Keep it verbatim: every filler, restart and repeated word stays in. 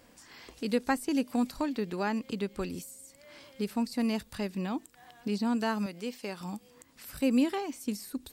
et de passer les contrôles de douane et de police. Les fonctionnaires prévenants, les gendarmes déférents, frémiraient s'ils soupçonnaient